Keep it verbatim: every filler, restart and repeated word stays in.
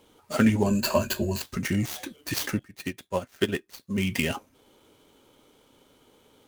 Only one title was produced, distributed by Philips Media.